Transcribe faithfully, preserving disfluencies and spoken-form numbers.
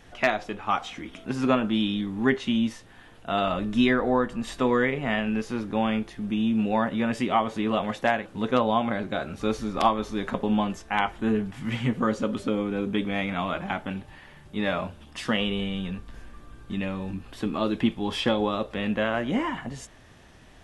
casted Hot Streak. This is going to be Richie's uh, gear origin story, and this is going to be more, you're going to see obviously a lot more static. Look how long my hair has gotten. So this is obviously a couple months after the first episode of the Big Bang and all that happened. You know, training and, you know, some other people show up, and uh, yeah, I just